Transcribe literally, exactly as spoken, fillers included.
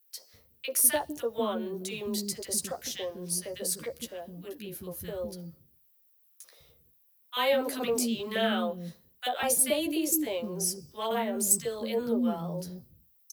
except the one doomed to destruction so that scripture would be fulfilled. I am coming to you now, but I say these things while I am still in the world.